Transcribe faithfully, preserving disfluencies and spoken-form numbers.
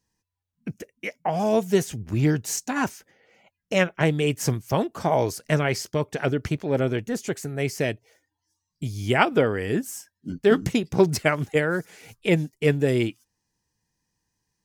all this weird stuff. And I made some phone calls and I spoke to other people at other districts and they said, yeah, there is. Mm-hmm. There are people down there in, in the